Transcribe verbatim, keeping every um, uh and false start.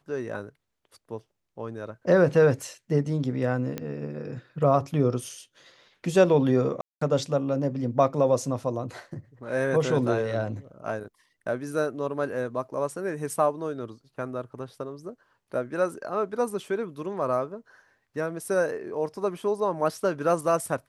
rahatlıyor yani futbol oynayarak. Evet evet dediğin gibi yani e, rahatlıyoruz. Güzel oluyor arkadaşlarla ne bileyim baklavasına falan. Evet Hoş evet oluyor aynen. yani. Aynen. Ya biz de normal e, baklavasına değil hesabını oynuyoruz kendi arkadaşlarımızla. Ya biraz ama biraz da şöyle bir durum var abi. Yani mesela e, ortada bir şey o zaman maçlar biraz daha sert